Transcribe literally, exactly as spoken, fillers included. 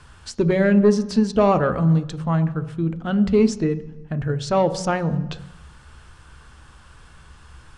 So the Baron visits his daughter only to find her food untasted and herself silent.